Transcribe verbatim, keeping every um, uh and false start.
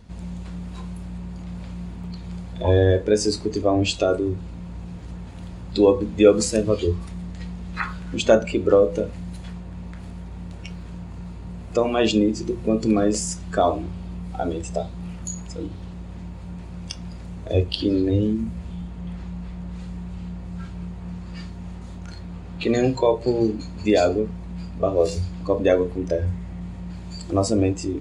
É preciso cultivar um estado do, de observador. Um estado que brota tão mais nítido quanto mais calma a mente está. É que nem que nem um copo de água barrosa, um copo de água com terra. A nossa mente